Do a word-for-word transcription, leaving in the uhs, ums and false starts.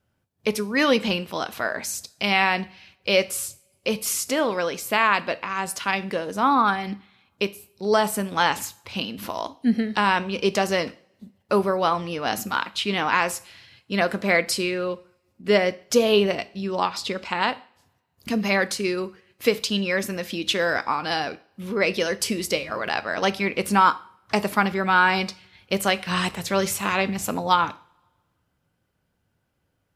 it's really painful at first. And it's it's still really sad, but as time goes on, it's less and less painful. Mm-hmm. Um, it doesn't overwhelm you as much, you know, as, you know, compared to the day that you lost your pet, compared to fifteen years in the future on a regular Tuesday or whatever. Like, you're, it's not at the front of your mind. It's like, God, that's really sad. I miss them a lot.